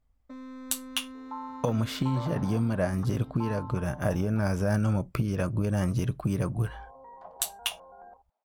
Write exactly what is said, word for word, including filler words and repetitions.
Omushaija ari omu rangi erikwiragura ariyo nazaana omupiira gw'erangi erikwiragura.